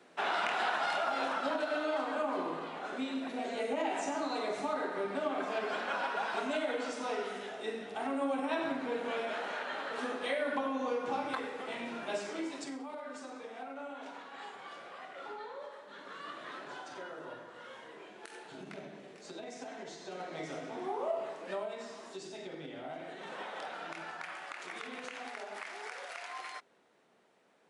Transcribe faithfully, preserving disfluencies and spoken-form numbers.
No, no, no, no. I mean, yeah, it sounded like a fart, but no, it's like, in there, it's just like, it, I don't know what happened, but like, there's an air bubble in the pocket, and I squeezed it too hard or something, I don't know. Terrible. So next time your stomach makes a noise, just think of me, alright?